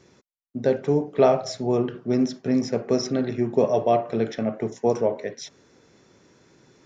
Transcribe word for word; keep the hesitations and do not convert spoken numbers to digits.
The two Clarkesworld wins brings her personal Hugo Award collection up to four rockets.